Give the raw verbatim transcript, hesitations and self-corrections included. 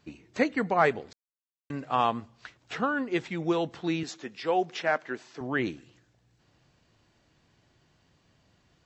Take your Bibles and um, turn, if you will, please, to Job chapter three.